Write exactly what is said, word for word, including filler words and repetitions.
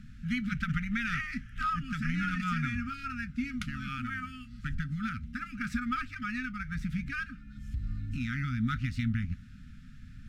Tipo esta primera, Estamos, esta primera señores, mano. En el bar de tiempo Qué de bar. juego. Espectacular. ¿Tenemos que hacer magia mañana para clasificar? Y algo de magia siempre hay que...